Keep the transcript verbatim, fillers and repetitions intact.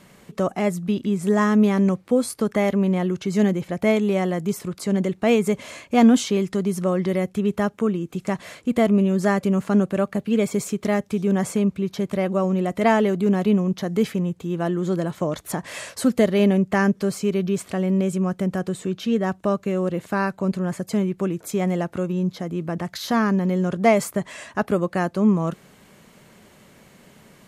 Hezbi Islami hanno posto termine all'uccisione dei fratelli e alla distruzione del paese e hanno scelto di svolgere attività politica. I termini usati non fanno però capire se si tratti di una semplice tregua unilaterale o di una rinuncia definitiva all'uso della forza. Sul terreno intanto si registra l'ennesimo attentato suicida poche ore fa contro una stazione di polizia nella provincia di Badakhshan nel nord-est. Ha provocato un morto